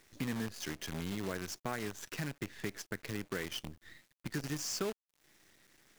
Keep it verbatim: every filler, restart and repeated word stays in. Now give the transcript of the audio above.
been a mystery to me why this bias cannot be fixed by calibration, because it is so